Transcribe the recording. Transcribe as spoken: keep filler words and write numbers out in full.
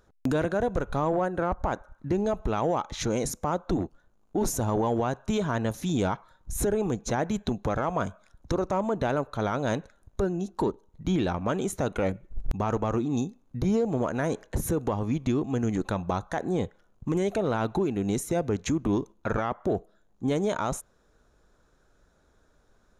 Gara-gara berkawan rapat dengan pelawak Shuaib Sepatu, usahawan Wati Hanafiyah sering menjadi tumpuan ramai, terutama dalam kalangan pengikut di laman Instagram. Baru-baru ini, dia memaknai sebuah video menunjukkan bakatnya menyanyikan lagu Indonesia berjudul Rapuh. Nyanyi as